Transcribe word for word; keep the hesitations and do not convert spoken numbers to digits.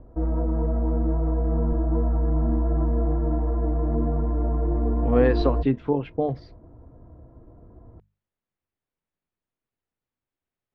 Ouais, sortie de four, je pense.